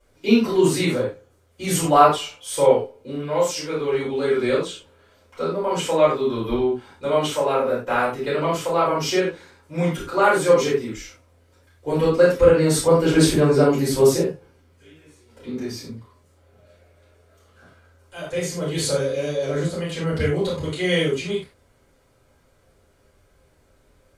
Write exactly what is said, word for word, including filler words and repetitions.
inclusive isolados, só um nosso jogador e o goleiro deles. Portanto, não vamos falar do Dudu, não vamos falar da tática, não vamos falar, vamos ser muito claros e objetivos. Quando o Atlético Paranense, quantas vezes finalizamos disso você? trinta e cinco. Até em cima disso, era justamente a minha pergunta, porque o time